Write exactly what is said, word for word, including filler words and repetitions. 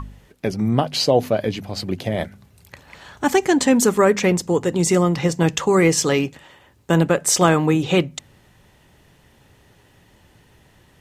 as much sulphur as you possibly can. I think in terms of road transport that New Zealand has notoriously been a bit slow, and we had